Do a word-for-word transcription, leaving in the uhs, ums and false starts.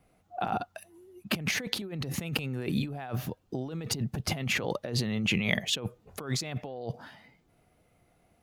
uh, can trick you into thinking that you have limited potential as an engineer. So, for example,